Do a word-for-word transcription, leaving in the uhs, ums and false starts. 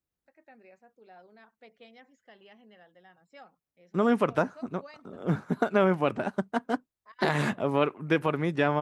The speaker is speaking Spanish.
que tendrías a tu lado una pequeña Fiscalía General de la Nación. Eso No me importa, eso no, cuenta. no me importa. Ah, Por- de por mí llama.